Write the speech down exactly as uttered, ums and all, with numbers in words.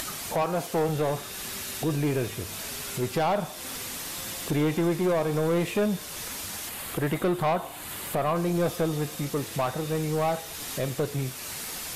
cornerstones of good leadership, which are creativity or innovation, critical thought, surrounding yourself with people smarter than you are, empathy,